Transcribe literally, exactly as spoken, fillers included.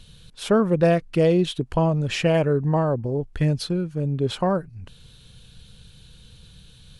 Servadac gazed upon the shattered marble, pensive and disheartened.